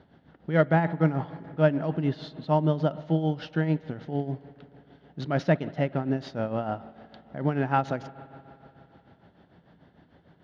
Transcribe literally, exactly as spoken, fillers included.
We are back. We're going to go ahead and open these salt mills up full strength or full. This is my second take on this, so uh, everyone in the house likes